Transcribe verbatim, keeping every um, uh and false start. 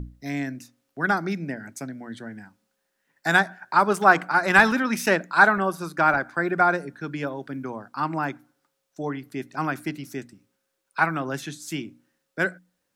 And we're not meeting there on Sunday mornings right now. And I, I was like, I, and I literally said, I don't know if this is God. I prayed about it. It could be an open door. I'm like forty, fifty. I'm like fifty, fifty. I don't know. Let's just see. Better.